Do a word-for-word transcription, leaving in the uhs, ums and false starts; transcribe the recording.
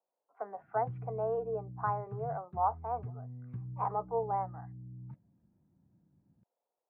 from the French-Canadian pioneer of Los Angeles, Amable Lammer.